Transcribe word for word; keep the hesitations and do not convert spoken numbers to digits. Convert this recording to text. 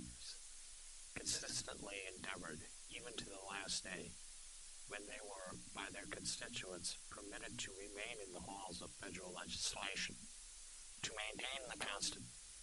consistently endeavored, even to the last day, when they were, by their constituents, permitted to remain in the halls of federal legislation, to maintain the Constitution.